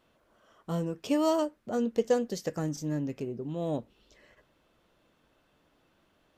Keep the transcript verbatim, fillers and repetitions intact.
あの毛はあのペタンとした感じなんだけれども、